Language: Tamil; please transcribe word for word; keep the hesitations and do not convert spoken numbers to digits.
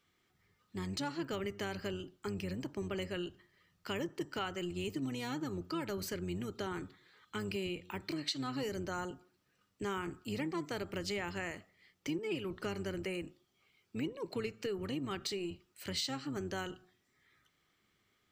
நன்றாக கவனித்தார்கள் அங்கிருந்த பொம்பளைகள். கழுத்து காதில் ஏதுமணியாத முக்கா டவுசர் மின்னுத்தான் அங்கே அட்ராக்ஷனாக இருந்தால். நான் இரண்டாம் தர பிரஜையாக திண்ணையில் உட்கார்ந்திருந்தேன். மின்னு குளித்து உடை மாற்றி ஃப்ரெஷ்ஷாக வந்தாள்.